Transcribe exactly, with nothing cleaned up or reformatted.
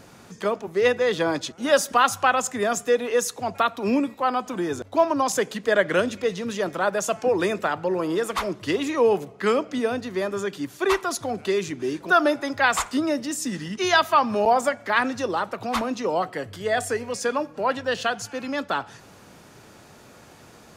Campo verdejante e espaço para as crianças terem esse contato único com a natureza. Como nossa equipe era grande, pedimos de entrada essa polenta, a bolonhesa com queijo e ovo, campeã de vendas aqui. Fritas com queijo e bacon, também tem casquinha de siri e a famosa carne de lata com mandioca, que essa aí você não pode deixar de experimentar.